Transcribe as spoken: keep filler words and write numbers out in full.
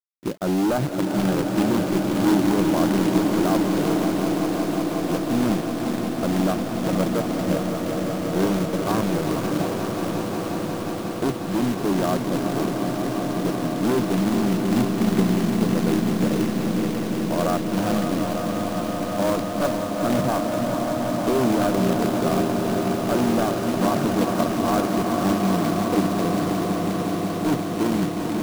کہ اللہ اپنے رسولوں کے کیے ہوئے وعدے کے خلاف کرے گا۔ یقیناً اللہ زبردست ہے، وہ انتقام لے گا۔ اس دن کو یاد رکھو جب یہ زمین دوسری زمین سے بدل دی جائے گی اور آسمان اور سب انہا دو یاروں کے ساتھ اللہ واحد قہار کے سامنے نکلتے ہیں۔ اس دن